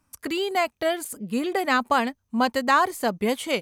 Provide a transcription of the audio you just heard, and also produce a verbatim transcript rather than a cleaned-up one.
Screen actors ગિલ્ડના પણ મતદાર સભ્ય છે.